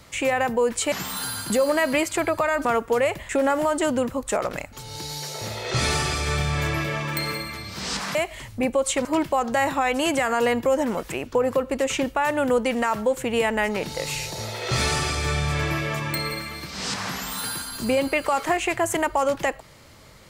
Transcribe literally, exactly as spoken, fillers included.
শিয়ারা বলছে যমুনায় ব্রিজ ছোট করার উপরে সুনামগঞ্জেও দুর্ভোগ চরমে। বিপদ সে ভুল পদ্মায় হয়নি জানালেন প্রধানমন্ত্রী। পরিকল্পিত শিল্পায়ন ও নদীর নাব্য ফিরিয়ে আনার নির্দেশ। বিএনপির কথা শেখ হাসিনা পদত্যাগ